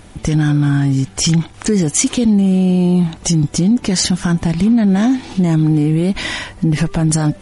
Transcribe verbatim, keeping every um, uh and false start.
tenana ity. Toizantsika ny dinidinika sy ny fantaliana na ny amin'ny hoe ny fampanjana